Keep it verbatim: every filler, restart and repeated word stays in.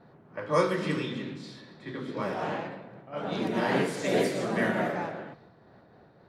I pledge allegiance to the flag of the United States of America